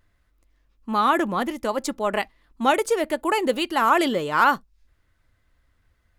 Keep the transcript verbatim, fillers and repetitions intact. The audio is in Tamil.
மாடு மாதிரி துவச்சு போடுறேன், மடிச்சு வைக்க கூட இந்த வீட்ல ஆள் இல்லையா?